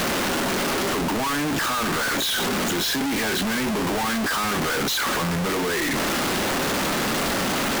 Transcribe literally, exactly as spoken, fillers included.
Beguine convents. The city has many Beguine convents from the Middle Age.